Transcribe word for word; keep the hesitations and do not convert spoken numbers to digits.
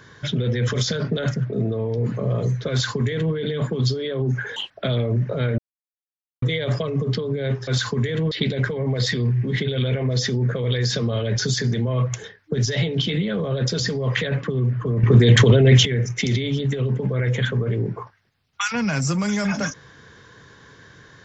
د دې فرصت نه نو تاسو خو ډیر ویلې خو زه یو د افغان په توګه تاسو خو ډیر ویل کوم چې ویل لرم چې وکولای سم هغه څه د ما په ذهن کې دی او هغه څه واقعیت په دې ټولنه کې تیریږي دغه په اړه کې خبرې وکړو. نه نه زمونږ هم